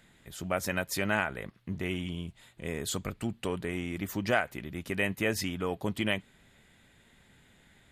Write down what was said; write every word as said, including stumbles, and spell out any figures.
su base nazionale, dei, eh, soprattutto dei rifugiati, dei richiedenti asilo, continua